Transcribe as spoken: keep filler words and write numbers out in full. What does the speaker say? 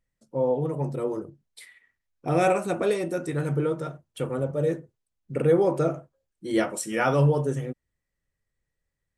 o uno contra uno. Agarras la paleta, tiras la pelota, chocas en la pared, rebota y ya, pues si da dos botes en